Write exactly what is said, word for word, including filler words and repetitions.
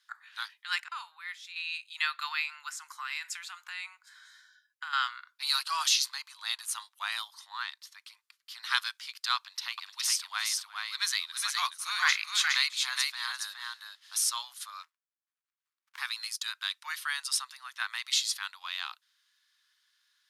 You're like, oh, where's she, you know, going with some clients or something? Um, and you're like, oh, she's maybe landed some whale client that can can have her picked up and taken and whisked away in a limousine. It's like, oh, good. Right, she right. maybe, she has, maybe found, has a, found a, a solve for having these dirtbag boyfriends or something like that. Maybe she's found a way out.